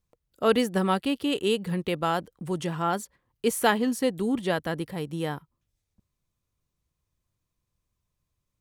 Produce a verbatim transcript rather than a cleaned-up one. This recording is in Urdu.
اور اس دھماکے کے ایک گھنٹے بعد وہ جہاز اس ساحل سے دور جاتا دکھائی دیا ۔